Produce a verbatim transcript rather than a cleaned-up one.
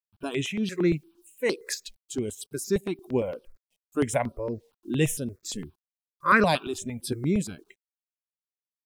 that is usually fixed to a specific word. For example, listen to. I like listening to music.